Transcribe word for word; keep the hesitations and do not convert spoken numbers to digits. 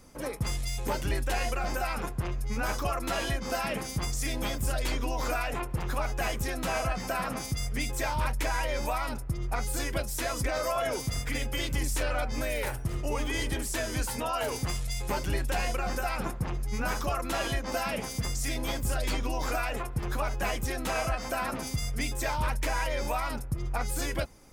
Подлетай, братан, на корм налетай, синица и глухарь, хватайте на ротан. Витя, Ака, Иван отсыпят всех с горою. Крепитесь, родные, увидимся весною. Подлетай, братан, на корм налетай, синица и глухарь, хватайте на ротан. Витя, Ака, Иван отсыпят